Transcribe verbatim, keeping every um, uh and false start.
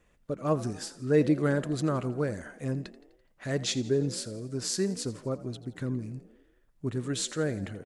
But of this Lady Grant was not aware, and, had she been so, the sense of what was becoming would have restrained her.